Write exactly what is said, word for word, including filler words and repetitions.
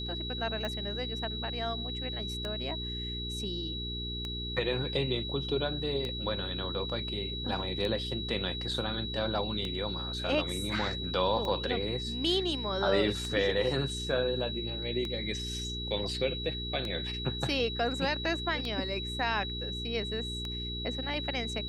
juntos y pues las relaciones de ellos han variado mucho en la historia. Sí, Pero es, es bien cultural de, bueno, en Europa que la mayoría de la gente no es que solamente habla un idioma, o sea, lo mínimo es dos o exacto, lo tres, mínimo a dos. diferencia de Latinoamérica que es con suerte español. Sí, con suerte español, exacto. Sí, eso es, es una diferencia